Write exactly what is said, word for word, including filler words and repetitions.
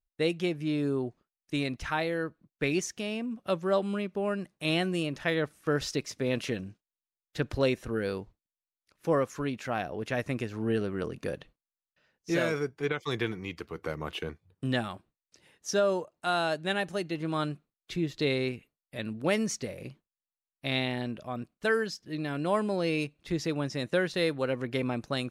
they give you the entire base game of Realm Reborn and the entire first expansion to play through for a free trial, which I think is really, really good. So, yeah, they definitely didn't need to put that much in. No. So uh, then I played Digimon Tuesday and Wednesday. And on Thursday, now normally Tuesday, Wednesday, and Thursday, whatever game I'm playing